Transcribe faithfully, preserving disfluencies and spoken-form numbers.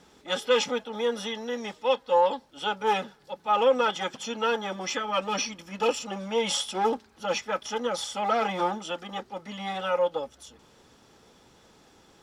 Jesteśmy tu między innymi po to, żeby opalona dziewczyna nie musiała nosić w widocznym miejscu zaświadczenia z solarium, żeby nie pobili jej narodowcy.